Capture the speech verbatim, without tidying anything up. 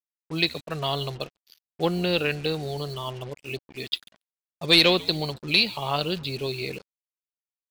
புள்ளிக்கு அப்புறம் நாலு நம்பர் ஒன்று ரெண்டு மூணு நாலு நம்பர் சொல்லி புள்ளி வச்சுக்கலாம். அப்போ இருபத்தி மூணு புள்ளி ஆறு ஜீரோ ஏழு